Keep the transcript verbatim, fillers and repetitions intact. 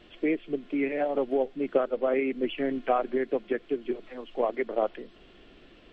Space मिलती है और वो अपनी कार्रवाई, मिशन, टारगेट, ऑब्जेक्टिव जो हैं उसको आगे बढ़ाते हैं।